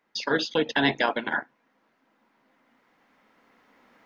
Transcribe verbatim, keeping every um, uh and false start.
First Lieutenant Governor.